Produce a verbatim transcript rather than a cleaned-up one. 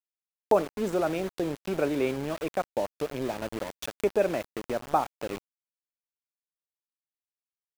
con isolamento in fibra di legno e cappotto in lana di roccia, che permette di abbattere